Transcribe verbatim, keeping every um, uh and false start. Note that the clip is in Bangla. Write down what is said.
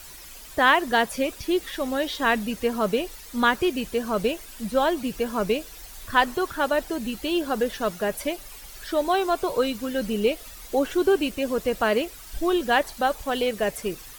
তার গাছে ঠিক সময়ে সার দিতে হবে, মাটি দিতে হবে, জল দিতে হবে, খাদ্য খাবার তো দিতেই হবে সব গাছে, সময় মতো ওইগুলো দিলে ওষুধও দিতে হতে পারে ফুল গাছ বা ফলের গাছে।